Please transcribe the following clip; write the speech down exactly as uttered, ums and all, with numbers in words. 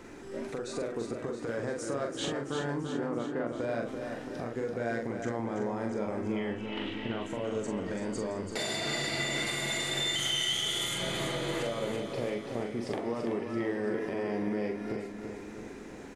First step was to put the headstock chamfer in. Now that I've got that, I'll go back and draw my lines out on here, and I'll follow those on the bandsaw. I need to take my piece of bloodwood here and make the